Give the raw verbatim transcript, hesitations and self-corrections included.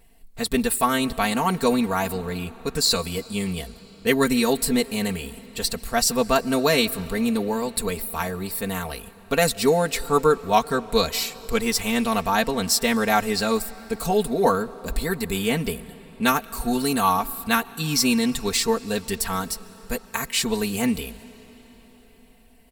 has been defined by an ongoing rivalry with the Soviet Union. They were the ultimate enemy, just a press of a button away from bringing the world to a fiery finale. But as George Herbert Walker Bush put his hand on a Bible and stammered out his oath, the Cold War appeared to be ending. Not cooling off, not easing into a short-lived detente, but actually ending.